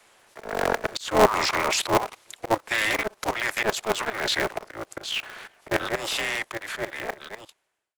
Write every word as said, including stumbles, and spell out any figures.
σε όλους γνωστό ότι είναι πολύ διασπασμένες οι αρμοδιότητες. Ελέγχει η περιφέρεια, ελέγχει